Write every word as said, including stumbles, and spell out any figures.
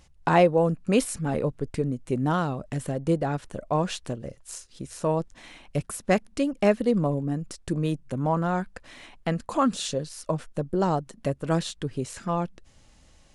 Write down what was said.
I won't miss my opportunity now as I did after Austerlitz, he thought, expecting every moment to meet the monarch and conscious of the blood that rushed to his heart